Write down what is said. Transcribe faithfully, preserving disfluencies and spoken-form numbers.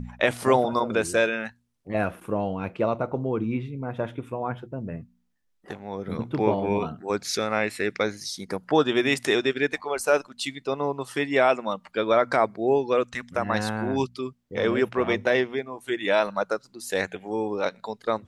É Ela From o tá nome como da origem. série, né? É, From. Aqui ela tá como origem, mas acho que From acha também. Demorou. Muito Pô, bom, vou, mano. vou adicionar isso aí pra assistir. Então, pô, deveria ter, eu deveria ter conversado contigo então no, no feriado, mano. Porque agora acabou, agora o tempo tá mais É, curto. E pô, aí eu ia nem falo. aproveitar e ver no feriado, mas tá tudo certo. Eu vou ah, encontrar um